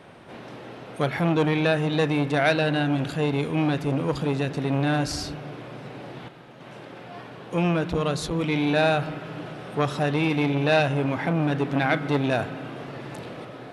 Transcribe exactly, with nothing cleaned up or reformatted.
والحمد لله الذي جعلنا من خير أمة أخرجت للناس، أمة رسول الله وخليل الله محمد بن عبد الله